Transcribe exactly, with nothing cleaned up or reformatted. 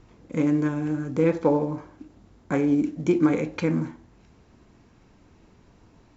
and uh, therefore I did my Ed Chem